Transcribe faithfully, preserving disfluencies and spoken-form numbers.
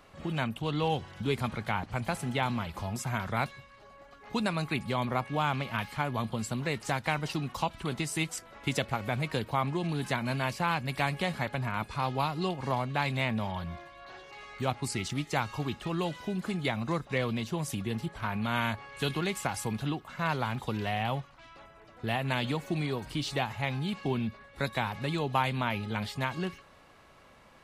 ผู้นำทั่วโลกด้วยคำประกาศพันธสัญญาใหม่ของสหรัฐผู้นำอังกฤษยอมรับว่าไม่อาจคาดหวังผลสำเร็จจากการประชุม ซี โอ พี ยี่สิบหก ที่จะผลักดันให้เกิดความร่วมมือจากนานาชาติในการแก้ไขปัญหาภาวะโลกร้อนได้แน่นอนยอดผู้เสียชีวิตจากโควิดทั่วโลกพุ่งขึ้นอย่างรวดเร็วในช่วงสี่เดือนที่ผ่านมาจนตัวเลขสะสมทะลุห้าล้านคนแล้วและนายกฟูมิโอะ คิชิดะแห่งญี่ปุ่นประกาศนโยบายใหม่หลังชนะเลือก